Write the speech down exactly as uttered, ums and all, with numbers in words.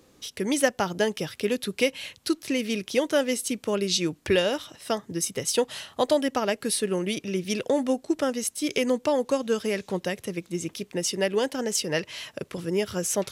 Que, mis à part Dunkerque et le Touquet, toutes les villes qui ont investi pour les J O pleurent. Fin de citation. Entendez par là que selon lui, les villes ont beaucoup investi et n'ont pas encore de réel contact avec des équipes nationales ou internationales pour venir s'entraîner.